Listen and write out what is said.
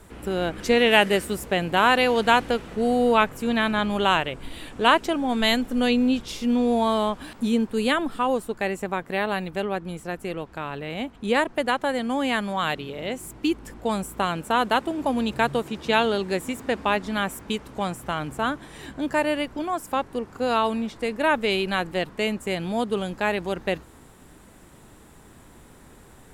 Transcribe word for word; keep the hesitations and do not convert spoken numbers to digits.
cererea de suspendare odată cu acțiunea în anulare. La acel moment noi nici nu uh, intuiam haosul care se va crea la nivelul administrației locale, iar pe data de nouă ianuarie S P I T Constanța a dat un comunicat oficial, îl găsiți pe pagina S P I T Constanța, în care recunosc faptul că au niște grave inadvertențe în modul în care vor percepe